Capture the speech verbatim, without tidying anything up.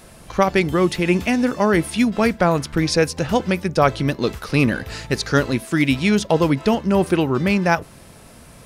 cropping, rotating, and there are a few white balance presets to help make the document look cleaner. It's currently free to use, although we don't know if it'll remain that